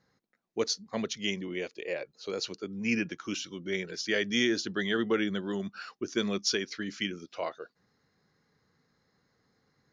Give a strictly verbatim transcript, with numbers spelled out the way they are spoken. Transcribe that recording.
what's how much gain do we have to add? So that's what the needed acoustical gain is. The idea is to bring everybody in the room within, let's say, three feet of the talker.